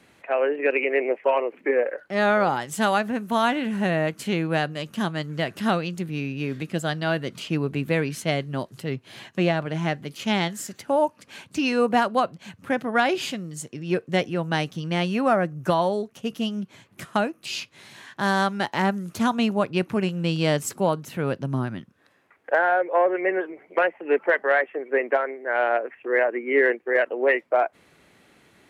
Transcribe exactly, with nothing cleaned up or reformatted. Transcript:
Colours, you've got to get in the final spirit. All right. So I've invited her to um, come and uh, co-interview you because I know that she would be very sad not to be able to have the chance to talk to you about what preparations you, that you're making. Now, you are a goal-kicking coach. Um, um, tell me what you're putting the uh, squad through at the moment. Um, oh, the minute, most of the preparation's been done uh, throughout the year and throughout the week, but